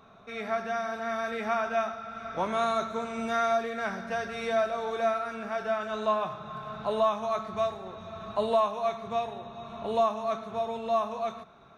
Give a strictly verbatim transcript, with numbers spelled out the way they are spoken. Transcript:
هدانا لهذا وما كنا لنهتدي لولا أن هدانا الله. الله أكبر الله أكبر الله أكبر الله أكبر.